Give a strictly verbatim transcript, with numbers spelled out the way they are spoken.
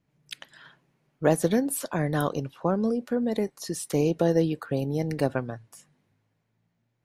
Residents are now informally permitted to stay by the Ukrainian government.